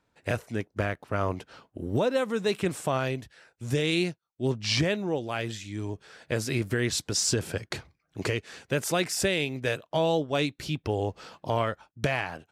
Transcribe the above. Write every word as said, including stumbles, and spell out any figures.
ethnic background, whatever they can find, they will generalize you as a very specific. Okay, that's like saying that all white people are bad